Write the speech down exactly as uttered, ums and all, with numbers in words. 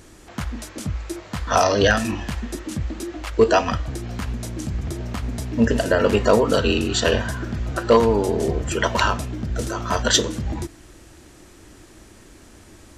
hal yang utama. Mungkin Anda lebih tahu dari saya atau sudah paham tentang hal tersebut.